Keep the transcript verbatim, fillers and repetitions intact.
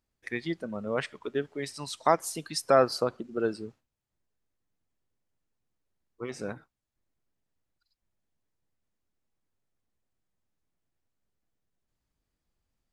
Acredita, mano? Eu acho que eu devo conhecer uns quatro, cinco estados só aqui do Brasil. Pois é.